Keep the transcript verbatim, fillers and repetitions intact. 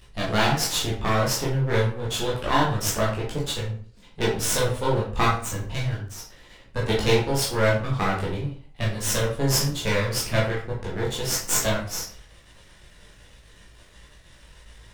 At last she paused in a room which looked almost like a kitchen. It was so full of pots and pans, but the tables were of mahogany, and the sofas and chairs covered with the richest stuffs.